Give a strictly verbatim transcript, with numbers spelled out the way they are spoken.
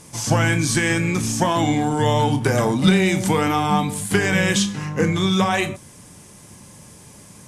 Friends in the front row, they'll leave when I'm finished in the light.